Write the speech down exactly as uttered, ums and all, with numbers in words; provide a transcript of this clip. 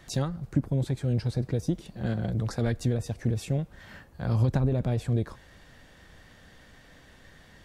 Tiens, plus prononcé que sur une chaussette classique, euh, donc ça va activer la circulation, euh, retarder l'apparition d'écran.